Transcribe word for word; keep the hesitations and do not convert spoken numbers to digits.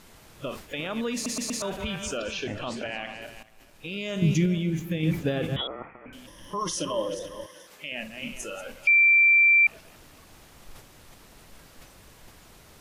the family style pizza should come back? And do you think that personal pan pizza